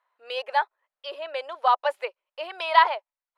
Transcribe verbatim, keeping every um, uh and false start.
ਮੇਘਨਾ, ਇਹ ਮੈਨੂੰ ਵਾਪਸ ਦੇ। ਇਹ ਮੇਰਾ ਹੈ!